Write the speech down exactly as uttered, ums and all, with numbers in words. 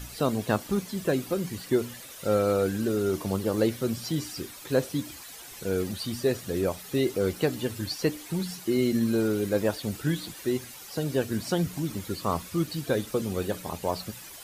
Ça, donc un petit iPhone, puisque euh, le comment dire l'iPhone six classique euh, ou six S d'ailleurs fait euh, quatre virgule sept pouces et le, la version Plus fait cinq virgule cinq pouces, donc ce sera un petit iPhone, on va dire, par rapport à ce qu'on